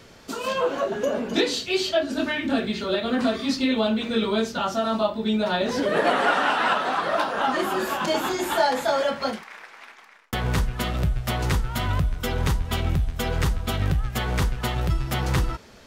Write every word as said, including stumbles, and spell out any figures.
Dish-ish is a very Turkish show. Like on a Turkey scale, one being the lowest, Asaram Bapu being the highest. This is this is uh, Saurabh.